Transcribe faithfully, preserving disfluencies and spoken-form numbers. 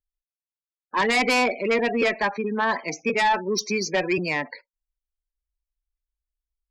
Hala ere, eleberria eta filma ez dira guztiz berdinak.